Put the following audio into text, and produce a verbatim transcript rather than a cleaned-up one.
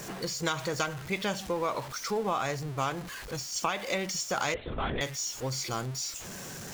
ist nach der Sankt Petersburger Oktobereisenbahn das zweitälteste Eisenbahnnetz Russlands.